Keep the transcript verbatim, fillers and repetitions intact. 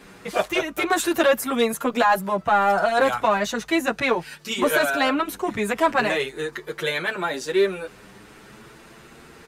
Ti, ti imaš tudi rad slovensko glasbo, pa rad ja. poješ, až kaj zapel? Boste s Klemenom skupaj, zakaj pa ne? Lej, Klemen ima izremen